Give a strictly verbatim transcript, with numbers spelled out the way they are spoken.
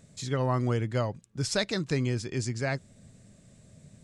she's got a long way to go. The second thing is is exact.